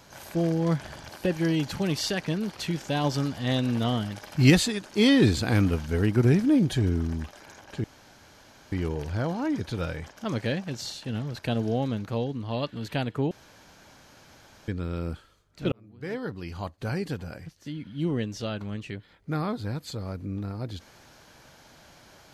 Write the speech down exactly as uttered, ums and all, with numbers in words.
for February twenty-second, two thousand nine. Yes, it is, and a very good evening to to you all. How are you today? I'm okay. It's, you know, it's kind of warm and cold and hot, and it was kind of cool. Been a an unbearably hot day today. You, you were inside, weren't you? No, I was outside, and uh, I just